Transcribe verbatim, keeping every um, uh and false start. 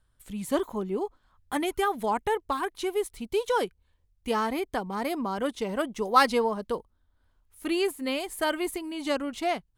Freezer ખોલ્યું અને ત્યાં વોટર પાર્ક જેવી સ્થિતિ જોઈ ત્યારે તમારે મારો ચહેરો જોવા જેવો હતો. ફ્રીજને સર્વિસિંગની જરૂર છે.